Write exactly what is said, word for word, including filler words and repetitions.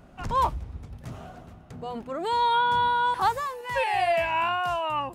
Oh! Bumper ball! Ha den be! Ja!